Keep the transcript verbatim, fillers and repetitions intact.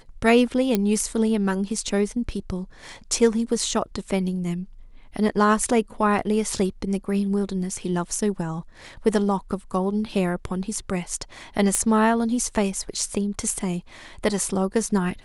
bravely and usefully among his chosen people, till he was shot defending them, and at last lay quietly asleep in the green wilderness he loved so well, with a lock of golden hair upon his breast, and a smile on his face which seemed to say that a slogger's night